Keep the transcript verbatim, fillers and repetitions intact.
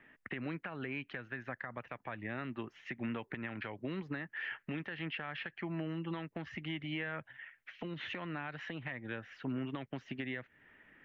Tem muita lei que às vezes acaba atrapalhando, segundo a opinião de alguns, né? Muita gente acha que o mundo não conseguiria funcionar sem regras, o mundo não conseguiria